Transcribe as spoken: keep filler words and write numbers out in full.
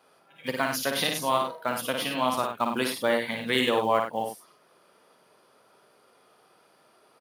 The construction was, construction was accomplished by Henry Loward of